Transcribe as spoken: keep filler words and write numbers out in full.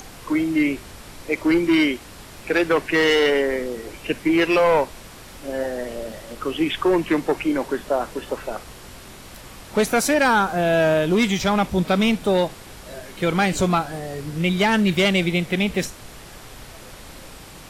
quindi, e quindi credo che, che Pirlo eh, così sconti un pochino questa, questo fatto. Questa sera eh, Luigi c'è un appuntamento eh, che ormai insomma eh, negli anni viene evidentemente